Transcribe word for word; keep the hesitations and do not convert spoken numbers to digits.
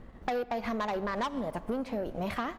ไปไปทำอะไรมานอกเหนือจากวิ่งเทรลอีกไหมคะ